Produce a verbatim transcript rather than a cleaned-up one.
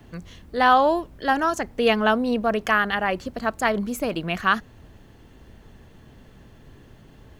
แล้วแล้วนอกจากเตียงแล้วมีบริการอะไรที่ประทับใจเป็นพิเศษอีกไหมคะ